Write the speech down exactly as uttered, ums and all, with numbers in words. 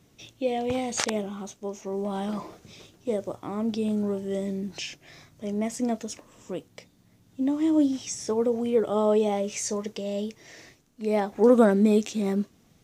Yeah, we had to stay in the hospital for a while. Yeah, but I'm getting revenge by messing up this freak. You know how he's sort of weird? Oh, yeah, he's sort of gay. Yeah, we're gonna make him